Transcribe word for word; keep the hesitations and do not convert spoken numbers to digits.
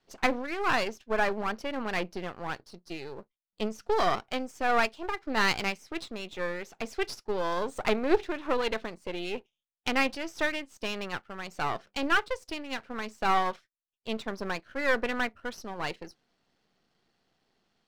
I realized what I wanted and what I didn't want to do in school. And so I came back from that and I switched majors, I switched schools, I moved to a totally different city, and I just started standing up for myself. And not just standing up for myself in terms of my career, but in my personal life as well.